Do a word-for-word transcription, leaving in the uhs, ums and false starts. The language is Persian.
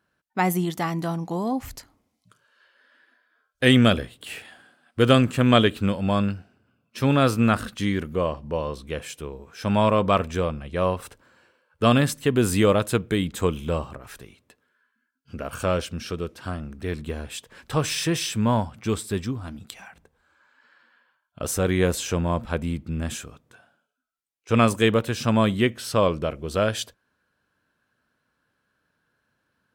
وزیر دندان گفت: ای ملک، بدان که ملک نعمان چون از نخجیرگاه بازگشت و شما را بر جا نیافت، دانست که به زیارت بیت الله رفته اید. در خشم شد و تنگ دل گشت تا شش ماه جستجو همی کرد. اثری از شما پدید نشد. چون از غیبت شما یک سال درگذشت،